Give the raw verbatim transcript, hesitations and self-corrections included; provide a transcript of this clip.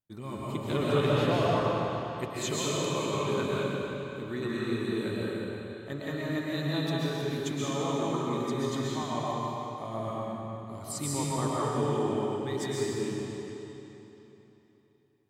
We're gonna keep that short. It's short. It really, really, yeah. And and and and not just to too long, it's it's too long. Seymour Parker, basically.